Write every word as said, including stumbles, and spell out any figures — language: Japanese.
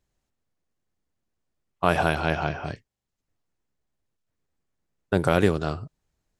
はいはいはいはいはい。なんかあれよな。